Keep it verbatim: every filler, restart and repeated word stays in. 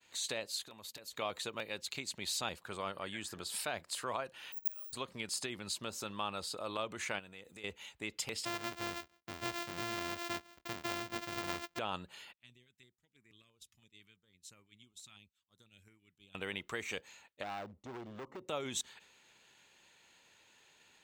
stats. I'm a stats guy because it, it keeps me safe because I, I use them as facts, right? And I was looking at Stephen Smith and Marnus Labuschagne and their, their, their testing done, and they're, they're probably the lowest point they've ever been. So when you were saying, I don't know who would be under any pressure, uh, do we look at those